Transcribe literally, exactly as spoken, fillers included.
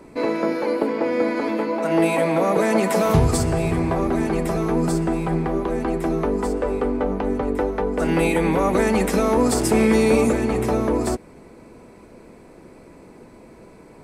I need it more when you're close. I need it more when you're close. I need it more when you're close. I need it more when you're close to me.